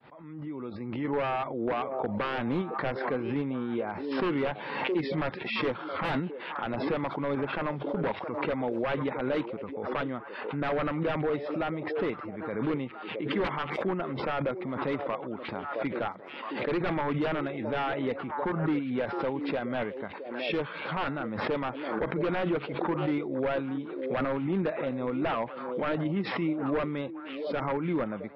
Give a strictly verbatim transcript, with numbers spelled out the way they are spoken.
Mji uliozingirwa wa Kobani kaskazini ya Syria, Ismat Sheikh Khan anasema kuna uwezekano mkubwa kutokea mauaji halaiki utakaofanywa na wanamgambo wa Islamic State hivi karibuni ikiwa hakuna msaada wa kimataifa utafika. Katika mahojiano na idhaa ya Kikurdi ya Sauti ya Amerika, Sheikh Khan amesema wapiganaji wa Kikurdi wali wanaolinda eneo lao wanajihisi wamesahauliwa na